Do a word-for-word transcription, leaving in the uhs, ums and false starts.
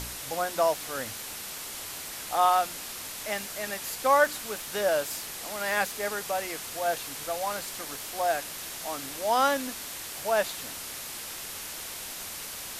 blend all three. Um, and, and it starts with this. I want to ask everybody a question because I want us to reflect on one question.